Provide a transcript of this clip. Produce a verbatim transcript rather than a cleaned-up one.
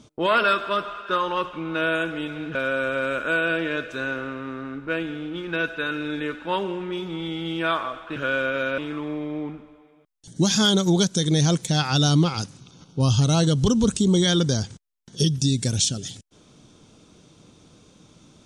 وَلَقَدْ تَرَكْنَا مِنْهَا آيَةً بَيِّنَةً لِقَوْمٍ يَعْقِلُونَ waxaana uga tagnay halka calaamad waa haraaga burburkii magaalada cidii garasho leh